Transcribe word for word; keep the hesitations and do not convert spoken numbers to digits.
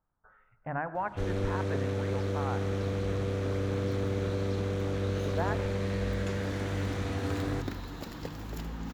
And I watched this happen in real time. That